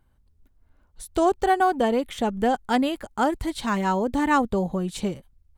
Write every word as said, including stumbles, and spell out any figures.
સ્તોત્રનો દરેક શબ્દ અનેક અર્થછાયાઓ ધરાવતો હોય છે.